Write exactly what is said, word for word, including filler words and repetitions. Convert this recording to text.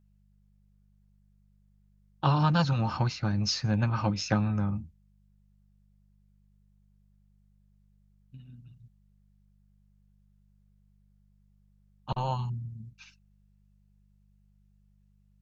啊，那种我好喜欢吃的，那个好香呢。嗯，哦。